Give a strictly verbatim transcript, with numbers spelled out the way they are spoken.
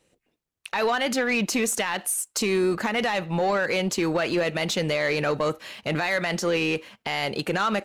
I wanted to read two stats to kind of dive more into what you had mentioned there, you know, both environmentally and economically.